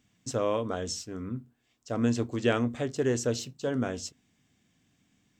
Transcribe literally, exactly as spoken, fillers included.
말씀, 잠언서 구 장 팔 절에서 십 절 말씀